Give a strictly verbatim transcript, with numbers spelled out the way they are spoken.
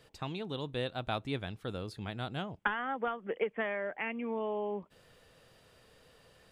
Tell me a little bit about the event for those who might not know. Uh, well, it's our annual